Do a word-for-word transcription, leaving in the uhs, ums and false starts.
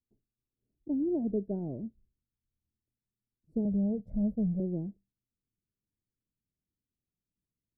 哪来得到？小刘嘲讽着我。